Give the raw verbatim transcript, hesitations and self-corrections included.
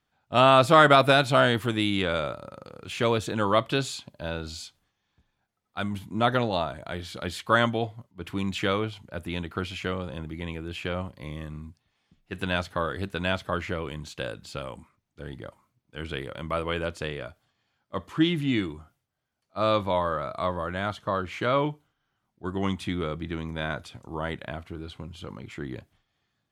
Uh, sorry about that. Sorry for the uh, show us interruptus, as I'm not going to lie. I, I scramble between shows at the end of Chris's show and the beginning of this show and hit the NASCAR hit the NASCAR show instead. So there you go. There's a, and by the way, that's a a preview of our uh, of our NASCAR show. We're going to uh, be doing that right after this one, so make sure you